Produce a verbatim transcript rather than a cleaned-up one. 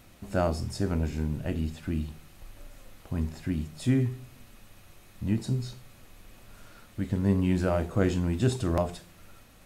one thousand seven hundred eighty-three point three two newtons. We can then use our equation we just derived